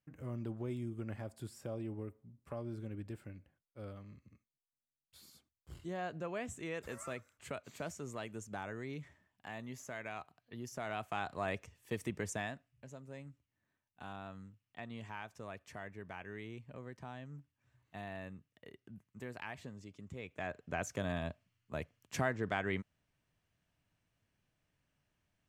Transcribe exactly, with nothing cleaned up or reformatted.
on the way you're going to have to sell your work probably is going to be different. Um, yeah, the way I see it, it's like tr- trust is like this battery, and you start out you start off at like fifty percent or something, um, and you have to like charge your battery over time, and it, there's actions you can take that that's gonna like charge your battery.